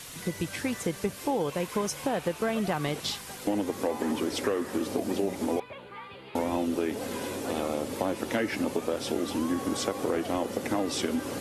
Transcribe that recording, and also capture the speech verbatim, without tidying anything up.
could be treated before they cause further brain damage. One of the problems with stroke is that there's often a lot around the uh, bifurcation of the vessels, and you can separate out the calcium.